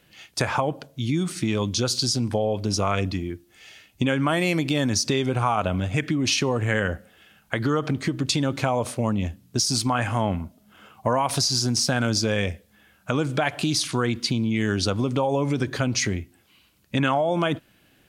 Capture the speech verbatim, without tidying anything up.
to help you feel just as involved as I do. You know, my name again is David Hott. I'm a hippie with short hair. I grew up in Cupertino, California. This is my home. Our office is in San Jose. I lived back east for eighteen years. I've lived all over the country. In all my